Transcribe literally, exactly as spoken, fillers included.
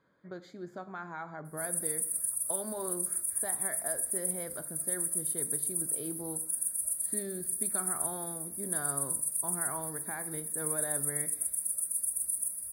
But she was talking about how her brother almost set her up to have a conservatorship, but she was able to speak on her own, you know, on her own recognizance or whatever.